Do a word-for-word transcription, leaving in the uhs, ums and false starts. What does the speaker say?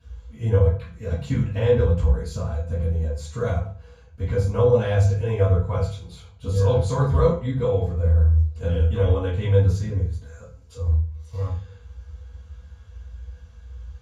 you know, ac- acute ambulatory side, thinking he had strep, because no one asked any other questions. Just, yeah. oh, sore throat, you go over there. And, yeah. you know, when they came in to see him, he was dead. So, wow.